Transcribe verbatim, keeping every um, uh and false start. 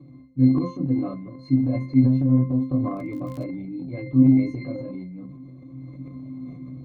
Nel corso dell'anno, Silvestri lascerà il posto a Mario Battaglini e al torinese Casalegno.